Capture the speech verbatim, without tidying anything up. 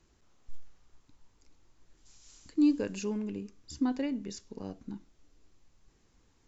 книга джунглей смотреть бесплатно